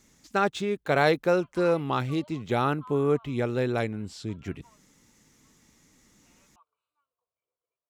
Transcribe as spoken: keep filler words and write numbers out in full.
سناتچھ کرائی کل تہٕ ماہے تہِ جان پٲٹھۍ یلوے لاینن سۭتۍ جُڑِتھ ۔